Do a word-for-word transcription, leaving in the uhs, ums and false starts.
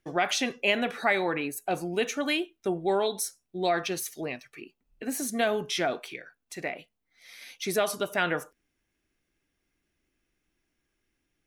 direction and the priorities of literally the world's largest philanthropy. This is no joke here today. She's also the founder of